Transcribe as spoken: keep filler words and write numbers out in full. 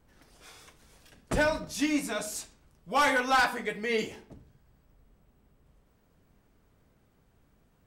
Tell Jesus why you're laughing at me.